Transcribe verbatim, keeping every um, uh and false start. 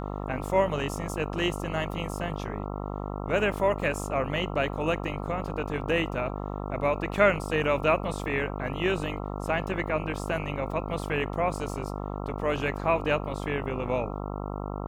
and formally since at least the nineteenth century. Weather forecasts are made by collecting quantitative data about the current state of the atmosphere and using scientific understanding of atmospheric processes to project how the atmosphere will evolve.